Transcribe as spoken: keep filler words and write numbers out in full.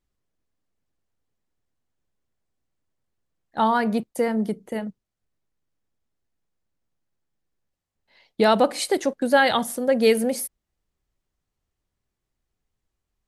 Aa, gittim gittim. Ya bak işte çok güzel aslında gezmiş.